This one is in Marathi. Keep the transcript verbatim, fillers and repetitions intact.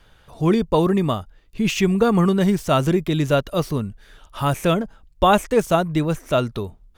होळी पौर्णिमा ही शिमगा म्हणूनही साजरी केली जात असून हा सण पाच ते सात दिवस चालतो.